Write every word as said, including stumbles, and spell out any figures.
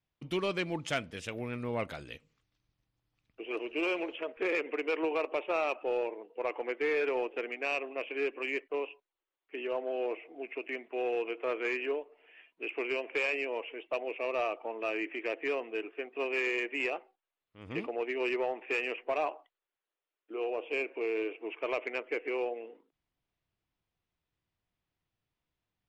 El futuro de Murchante, según el nuevo alcalde. Pues el futuro de Murchante, en primer lugar, pasa por, por acometer o terminar una serie de proyectos que llevamos mucho tiempo detrás de ello. Después de once años estamos ahora con la edificación del centro de día, uh-huh. que como digo lleva once años parado. Luego va a ser pues buscar la financiación